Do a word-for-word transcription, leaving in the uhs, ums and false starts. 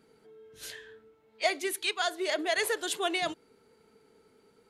या जिसके पास भी है मेरे से दुश्मनी है।